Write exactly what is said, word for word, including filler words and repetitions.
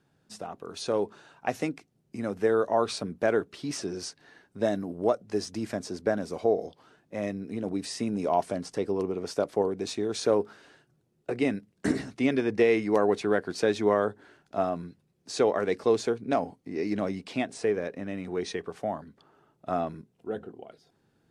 stopper. So I think, you know, there are some better pieces than what this defense has been as a whole. And, you know, we've seen the offense take a little bit of a step forward this year. So, again, at the end of the day, you are what your record says you are. Um, so are they closer? No. You know, you can't say that in any way, shape, or form. Um, record-wise.